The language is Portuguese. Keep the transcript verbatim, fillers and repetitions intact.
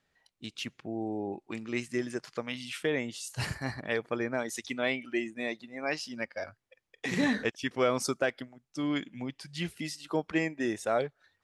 E, tipo, o inglês deles é totalmente diferente. Tá? Aí eu falei, não, isso aqui não é inglês, né? Aqui nem na China, cara. É tipo, é um sotaque muito, muito difícil de compreender, sabe?